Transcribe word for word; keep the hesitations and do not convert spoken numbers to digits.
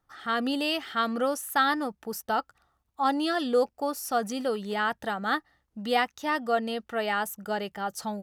हामीले हाम्रो सानो पुस्तक अन्य लोकको सजिलो यात्रामा व्याख्या गर्ने प्रयास गरेका छौँ।